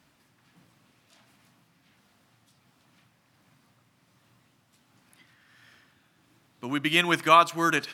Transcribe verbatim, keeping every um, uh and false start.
But we begin with God's word at